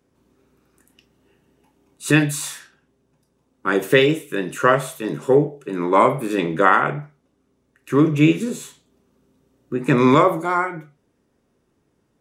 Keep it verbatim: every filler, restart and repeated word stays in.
Since my faith and trust and hope and love is in God, through Jesus, we can love God